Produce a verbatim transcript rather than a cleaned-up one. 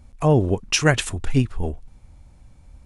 Oh, what dreadful people!